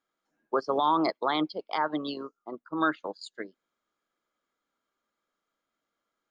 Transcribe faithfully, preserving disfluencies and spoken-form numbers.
was along Atlantic Avenue and Commercial Street.